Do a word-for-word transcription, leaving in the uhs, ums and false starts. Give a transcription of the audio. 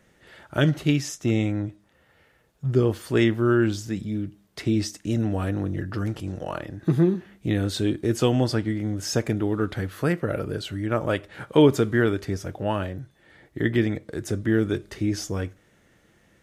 I'm tasting the flavors that you taste in wine when you're drinking wine. Mm-hmm. You know, so it's almost like you're getting the second order type flavor out of this, where you're not like, oh, it's a beer that tastes like wine. You're getting, it's a beer that tastes like